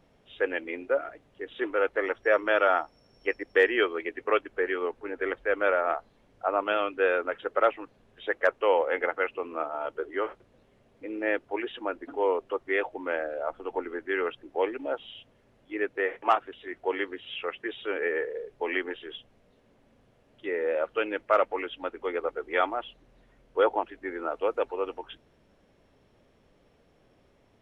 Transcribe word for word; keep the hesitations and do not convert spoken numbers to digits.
στις ενενήντα και σήμερα τελευταία μέρα για την περίοδο, για την πρώτη περίοδο που είναι τελευταία μέρα αναμένονται να ξεπεράσουν τις εκατό εγγραφές των παιδιών. Είναι πολύ σημαντικό το ότι έχουμε αυτό το κολυμβητήριο στην πόλη μας. Γίνεται μάθηση κολύμβησης, σωστής ε, κολύμβησης και αυτό είναι πάρα πολύ σημαντικό για τα παιδιά μας που έχουν αυτή τη δυνατότητα από τότε που